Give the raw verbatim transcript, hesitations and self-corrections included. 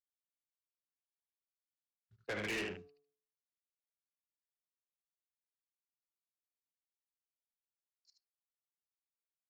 تمرين.